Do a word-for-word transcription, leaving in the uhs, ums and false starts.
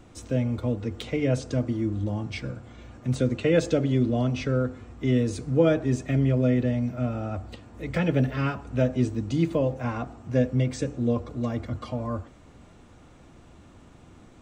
thing called the K S W launcher. And so the K S W launcher is what is emulating uh, kind of an app that is the default app that makes it look like a car.